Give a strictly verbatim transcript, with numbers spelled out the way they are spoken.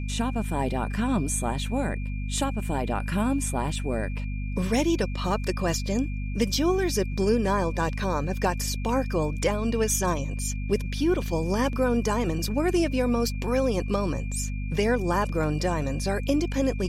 Shopify.com slash work. Shopify.com slash work. Ready to pop the question? The jewelers at Blue Nile dot com have got sparkle down to a science with beautiful lab-grown diamonds worthy of your most brilliant moments. Their lab-grown diamonds are independently